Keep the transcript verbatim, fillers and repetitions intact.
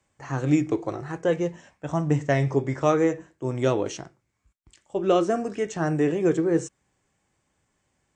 تقلید بکنن، حتی اگه بخوان بهترین کپی کار دنیا باشن. خب لازم بود که چند دقیقه راجع به